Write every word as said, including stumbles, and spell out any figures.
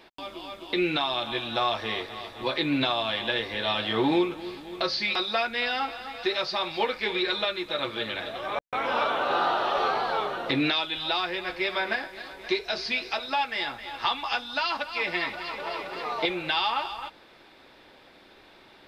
इन्ना लिल्लाहि व इन्ना इलैहि राजिऊन। असी अल्लाह ने आ ते असा मुड़ के भी अल्लाह नी तरफ भेजना है। इन्ना लिल्लाहि न के मैंने कि असी अल्लाह ने आ, हम अल्लाह के हैं। इन्ना